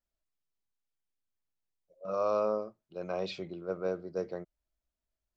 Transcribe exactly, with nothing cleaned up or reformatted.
آه، اللي أنا عايش في جلباب أبي ده كان